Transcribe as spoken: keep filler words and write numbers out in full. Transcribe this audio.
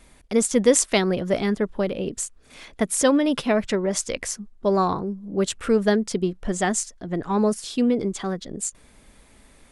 And it's to this family of the anthropoid apes that so many characteristics belong, which prove them to be possessed of an almost human intelligence.